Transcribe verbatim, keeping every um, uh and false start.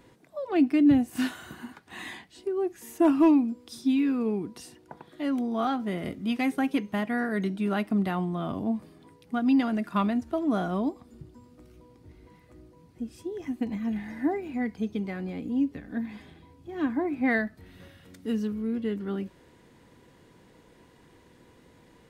Oh my goodness. She looks so cute. I love it. Do you guys like it better or did you like them down low? Let me know in the comments below. She hasn't had her hair taken down yet either. Yeah, her hair is rooted really.